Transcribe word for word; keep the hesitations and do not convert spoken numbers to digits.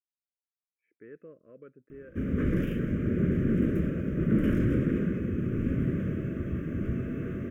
Später arbeitete er in